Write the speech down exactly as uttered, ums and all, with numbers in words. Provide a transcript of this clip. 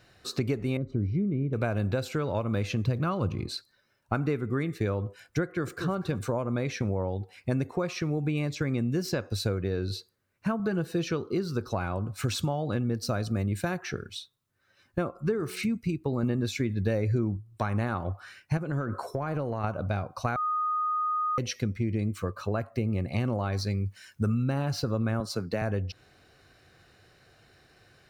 to get the answers you need about industrial automation technologies. I'm David Greenfield, Director of Content for Automation World, and the question we'll be answering in this episode is, how beneficial is the cloud for small and mid-sized manufacturers? Now, there are few people in industry today who, by now, haven't heard quite a lot about cloud edge computing for collecting and analyzing the massive amounts of data